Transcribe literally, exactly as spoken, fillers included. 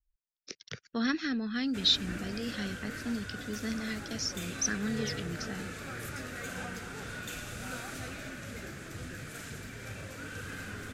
با هم هماهنگ بشیم، ولی حقیقت اینه که توی ذهن هر کسی زمان یه جوری میگذره.